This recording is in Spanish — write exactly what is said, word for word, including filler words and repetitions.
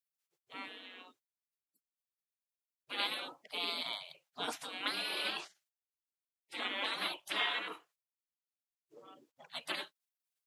Mm, creo que costumbre, yo no creo, creo